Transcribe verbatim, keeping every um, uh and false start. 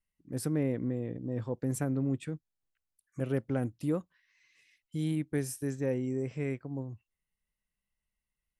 Eso me, me, me dejó pensando mucho, me replanteó y pues desde ahí dejé como,